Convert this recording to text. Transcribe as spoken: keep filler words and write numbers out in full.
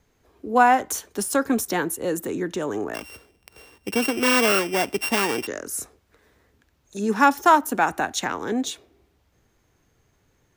what the circumstance is that you're dealing with. It doesn't matter what the challenge is. You have thoughts about that challenge.